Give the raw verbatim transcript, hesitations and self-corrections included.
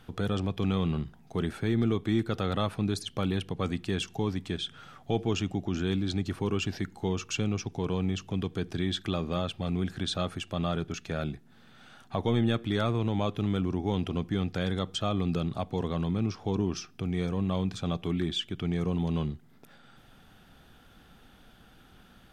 Το πέρασμα των αιώνων. Κορυφαίοι μελοποιοί καταγράφονται στις παλιές παπαδικές κώδικες, όπως η Κουκουζέλης, Νικηφόρος Ηθικός, Ξένος ο Κορώνης, Κοντοπετρής, Κλαδάς, Μανουήλ Χρυσάφης, Πανάρετος και άλλοι. Ακόμη μια πλειάδα ονομάτων μελουργών, των οποίων τα έργα ψάλλονταν από οργανωμένους χορούς των ιερών ναών της Ανατολής και των ιερών μονών.